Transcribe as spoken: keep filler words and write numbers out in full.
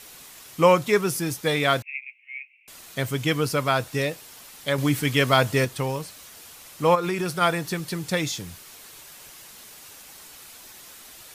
Lord, give us this day our daily bread, and forgive us of our debt, and we forgive our debtors. Lord, lead us not into temptation,